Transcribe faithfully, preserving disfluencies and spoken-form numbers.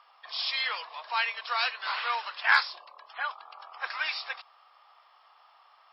It's Shield while fighting a dragon in the middle of a castle. Hell, at least the